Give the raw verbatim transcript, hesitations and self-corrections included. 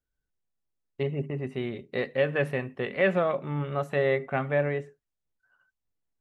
Sí, sí, sí, sí, sí, e- es decente. Eso, mm, no sé, Cranberries.